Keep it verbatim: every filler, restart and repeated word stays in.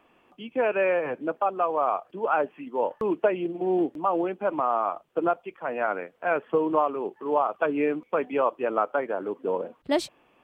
ပြီးခဲ့တဲ့နှစ်ပတ်လောက်က two I C ပေါ့သူ့တိုက်ရင်မှုမောင်ဝင်းဖက်မှာတနပ်ပစ်ခံရတယ်အဲဆုံးသွားလို့သူကတိုက်ရင်ပိုက်ပြီးတော့ပြန်လာတိုက်တယ်လို့ပြောတယ်